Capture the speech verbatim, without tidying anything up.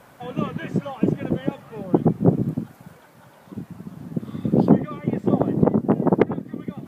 Oh look, this lot is going to be up for it. Should we go out your side? How can we go?